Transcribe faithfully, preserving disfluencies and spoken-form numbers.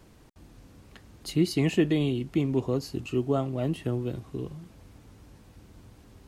其形式定义并不和此直观完全吻合。